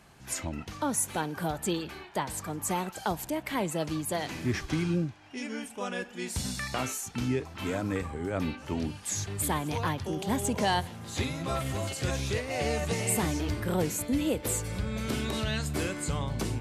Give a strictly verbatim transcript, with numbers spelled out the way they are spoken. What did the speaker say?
zum Ostbahnkonzert, das Konzert auf der Kaiserwiese. Wir spielen, ich will's gar nicht wissen, was ihr gerne hören tut. Seine alten Klassiker, seine größten Hits.